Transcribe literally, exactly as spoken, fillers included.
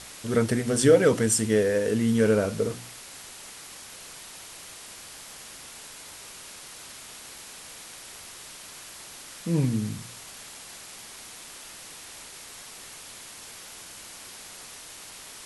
durante l'invasione o pensi che li ignorerebbero? Mm,